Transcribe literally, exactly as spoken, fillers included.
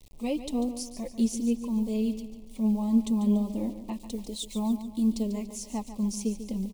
Great thoughts are easily conveyed from one to another after the strong intellects have conceived them.